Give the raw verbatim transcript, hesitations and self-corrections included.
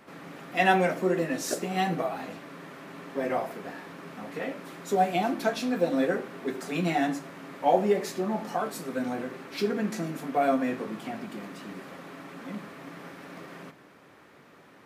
And I'm going to put it in a standby right off the bat. Okay? So I am touching the ventilator with clean hands. All the external parts of the ventilator should have been cleaned from Biomed, but we can't be guaranteed.